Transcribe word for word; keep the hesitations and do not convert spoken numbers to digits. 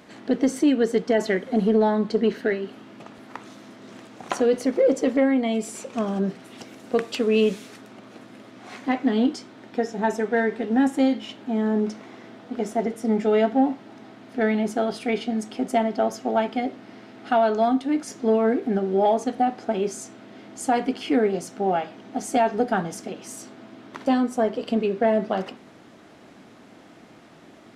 But the sea was a desert, and he longed to be free. So it's a, it's a very nice um, book to read at night, because it has a very good message, and like I said, it's enjoyable. Very nice illustrations. Kids and adults will like it. How I long to explore in the walls of that place, sighed the curious boy, a sad look on his face. Sounds like it can be read like